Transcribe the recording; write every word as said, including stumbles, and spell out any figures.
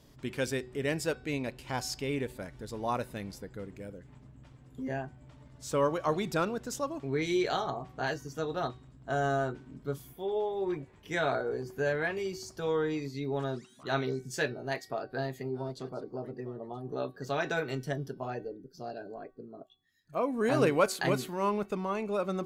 because it, it ends up being a cascade effect. There's a lot of things that go together. Yeah. So are we, are we done with this level? We are. That is this level done. Uh, before we go, is there any stories you want to... I mean, we can save in the next part. Is there anything you want to talk about a glove or dealing with a mind glove? Because I don't intend to buy them because I don't like them much. Oh, really? And, what's and, what's wrong with the mind glove and the